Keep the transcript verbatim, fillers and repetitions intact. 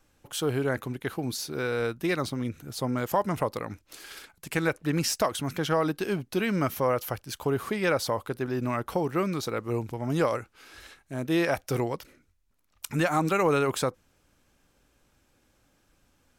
Också hur den här kommunikationsdelen som, som Fabian pratar om. Det kan lätt bli misstag, så man kanske har lite utrymme för att faktiskt korrigera saker, att det blir några korrundor så där beroende på vad man gör. Det är ett råd. Det andra rådet är också att